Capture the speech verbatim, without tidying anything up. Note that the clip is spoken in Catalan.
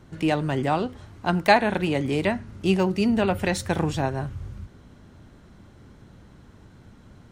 sortir al mallol amb cara riallera i gaudint de la fresca rosada.